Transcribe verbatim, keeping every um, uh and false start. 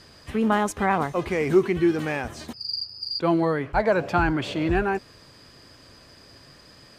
Three miles per hour. Okay, who can do the maths? Don't worry, I got a time machine and I...